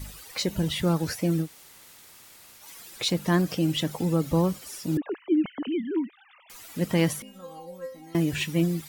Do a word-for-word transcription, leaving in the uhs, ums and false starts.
כשפלשו הרוסים, כשטנקים שקעו בבוץ וטייסים לא ראו את עיני היושבים,